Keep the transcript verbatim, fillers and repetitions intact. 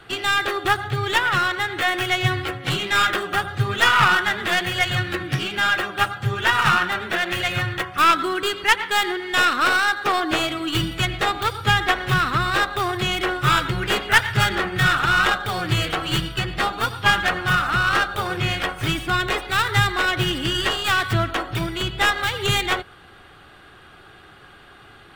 ఈనాడు భక్తుల ఆనంద నిలయం ఈనాడు భక్తుల ఆనంద నిలయం ఈనాడు భక్తుల ఆనంద నిలయం ఆ గుడి ప్రక్కనున్న కోనేరు ఇంకెంతో గొప్పదమ్మా కోనేరు ఆ గుడి ప్రక్కనున్న కోనేరు ఇంకెంతో గొప్పదమ్మా కోనేరు శ్రీ స్వామి స్నానమాడి ఆ చోటు పునీతమయ్యేన